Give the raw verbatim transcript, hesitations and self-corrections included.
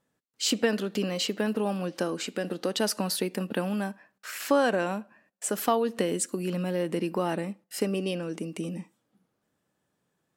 și pentru tine, și pentru omul tău, și pentru tot ce ați construit împreună, fără să faultezi, cu ghilimele de rigoare, femininul din tine.